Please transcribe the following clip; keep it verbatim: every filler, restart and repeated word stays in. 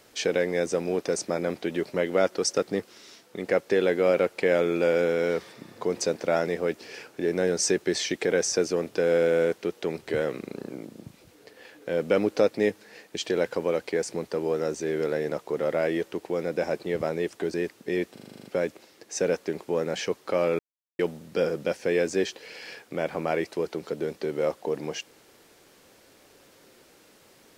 Seregni ez a múlt, ezt már nem tudjuk megváltoztatni. Inkább tényleg arra kell koncentrálni, hogy, hogy egy nagyon szép és sikeres szezont tudtunk bemutatni, és tényleg, ha valaki ezt mondta volna az év elején, akkor ráírtuk volna, de hát nyilván évközé évben szerettünk volna sokkal jobb befejezést, mert ha már itt voltunk a döntőbe, akkor most